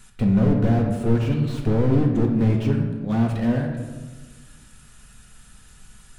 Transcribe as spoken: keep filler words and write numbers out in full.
Can no bad fortune spoil your good nature? Laughed Aaron.